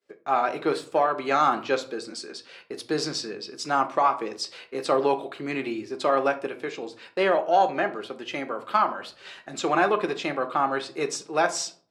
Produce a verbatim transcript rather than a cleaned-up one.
Uh, it goes far beyond just businesses. It's businesses, it's nonprofits, it's our local communities, it's our elected officials. They are all members of the Chamber of Commerce. And so when I look at the Chamber of Commerce, it's less